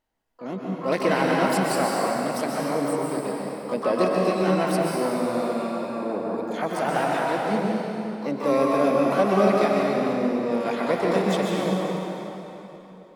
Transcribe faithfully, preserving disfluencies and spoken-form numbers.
تمام، ولكن على نفسك صعب، لإن نفسك أمارة بالسوء كده، فأنت قدرت تقنع نفسك و و وتحافظ على الحاجات دي، أنت ده وخلّي بالك يعني من الحاجات اللي إحنا شايفينها